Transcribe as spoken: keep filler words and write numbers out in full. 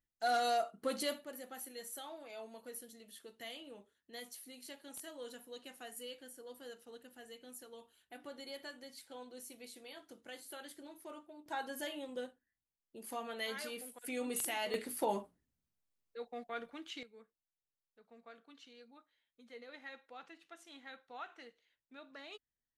Ah, podia, por exemplo, a seleção é uma coleção de livros que eu tenho. Netflix já cancelou, já falou que ia fazer, cancelou, fa- falou que ia fazer, cancelou. Eu poderia estar dedicando esse investimento para histórias que não foram contadas ainda, em forma, né, Ah, eu de concordo filme, série, o contigo. que for. Eu concordo contigo. Eu concordo contigo. Entendeu? E Harry Potter, tipo assim, Harry Potter, meu bem.